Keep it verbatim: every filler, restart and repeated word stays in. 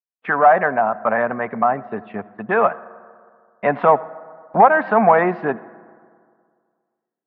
you're right or not, but I had to make a mindset shift to do it. And so what are some ways that